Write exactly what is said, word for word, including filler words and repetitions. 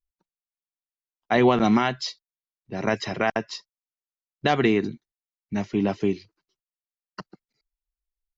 Aigua de maig, de raig a raig; d'abril, de fil a fil.